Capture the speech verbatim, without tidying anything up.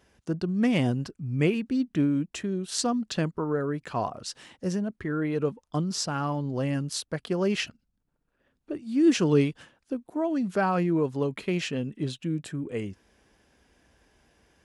The demand may be due to some temporary cause, as in a period of unsound land speculation. But usually, the growing value of location is due to a